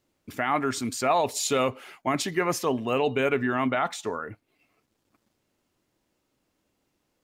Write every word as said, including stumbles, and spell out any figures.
founders themselves. So why don't you give us a little bit of your own backstory?